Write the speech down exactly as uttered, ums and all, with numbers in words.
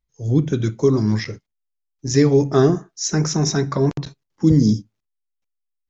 route de Collonges, zéro un, cinq cent cinquante Pougny